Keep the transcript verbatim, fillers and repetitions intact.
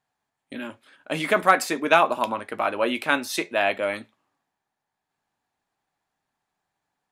You know, you can practice it without the harmonica, by the way. You can sit there going.